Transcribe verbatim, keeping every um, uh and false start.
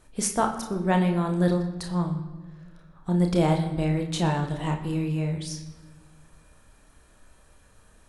His thoughts were running on little Tom, on the dead and buried child of happier years.